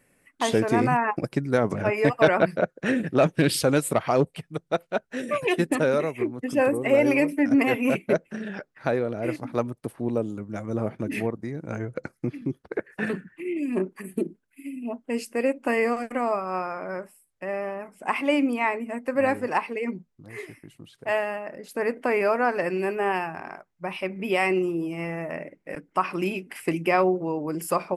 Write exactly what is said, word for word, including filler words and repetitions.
عشان شايتي ايه؟ انا اكيد لعبة يعني. طيارة. لا مش هنسرح قوي كده. اكيد طيارة بالريموت مش عارف كنترول، هي اللي جت ايوه. في دماغي. ايوه انا عارف احلام الطفولة اللي بنعملها واحنا كبار دي، ايوه. اشتريت طيارة في في أحلامي، يعني هعتبرها في ايوه الأحلام. ماشي مفيش مشكلة. آه، اشتريت طيارة لأن أنا بحب يعني آه، التحليق في الجو والسحب